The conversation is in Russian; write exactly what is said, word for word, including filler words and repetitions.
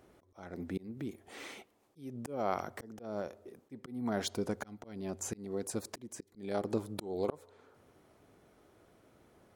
Airbnb. И да, когда ты понимаешь, что эта компания оценивается в тридцать миллиардов долларов,